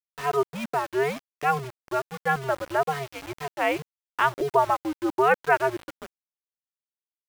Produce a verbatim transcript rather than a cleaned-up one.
भारतनि बागै गावनि खुगाखौ जानला मोनला बाहायनायनि थाखाय आं अबामाखौ जोबोद रागा जोंदोंमोन।